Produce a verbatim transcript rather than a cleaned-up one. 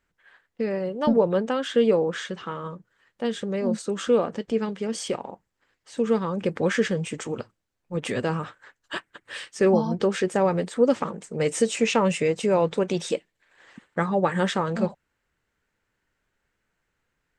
对，那我们当时有食堂，但是没有嗯，宿舍，它地方比较小，宿舍好像给博士生去住了，我觉得哈，所以我们哦，都是在外面租的房子，每次去上学就要坐地铁，然后晚上上完课